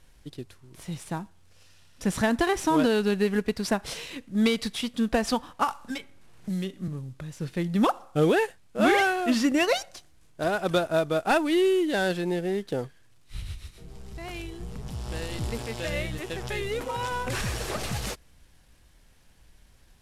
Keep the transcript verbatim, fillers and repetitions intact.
et tout. C'est ça. Ça serait intéressant ouais. de, de développer tout ça. Mais tout de suite, nous passons... Ah, mais, mais, mais on passe au fail du mois. Ah ouais Oui, ah. Générique ah, ah bah, ah bah, ah oui, il y a un générique. Fail. Fail, fail, fail, fail, fail du mois.